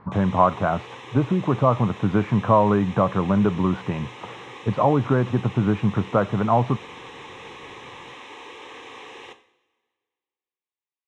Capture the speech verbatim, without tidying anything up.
podcast. This week we're talking with a physician colleague, Doctor Linda Bluestein. It's always great to get the physician perspective and also